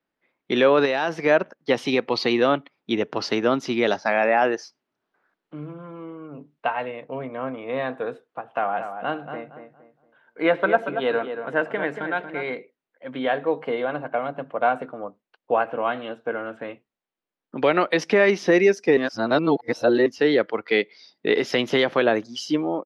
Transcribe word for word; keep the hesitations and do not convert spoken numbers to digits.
Y luego de Asgard ya sigue Poseidón, y de Poseidón sigue la saga de Hades. Mm, dale, uy, no, ni idea, entonces falta bastante. Y después la siguieron. O sea, es que me suena que vi algo que iban a sacar una temporada hace como cuatro años, pero no sé. Bueno, es que hay series que me están dando que sale Saint Seiya, porque eh, Saint Seiya fue larguísimo